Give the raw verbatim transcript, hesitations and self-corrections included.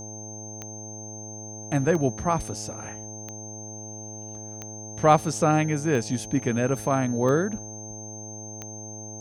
and they will prophesy. Prophesying is this: you speak an edifying word,